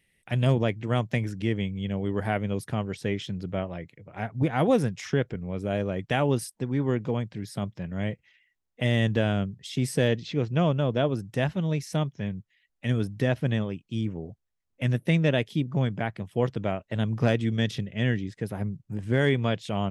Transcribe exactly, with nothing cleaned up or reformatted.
I know like around Thanksgiving, you know, we were having those conversations about like, I, we, I wasn't tripping, was I? Like that was that we were going through something, right? And um, she said, she goes, no, no, that was definitely something. And it was definitely evil. And the thing that I keep going back and forth about, and I'm glad you mentioned energies, because I'm very much on